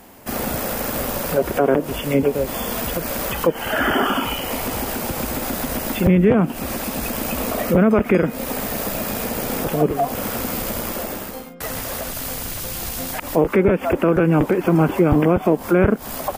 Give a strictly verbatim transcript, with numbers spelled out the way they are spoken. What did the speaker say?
Daftar di sini aja guys, cukup sini aja. Gimana parkir? Tunggu dulu. Oke guys, kita udah nyampe sama si Angga Sopler.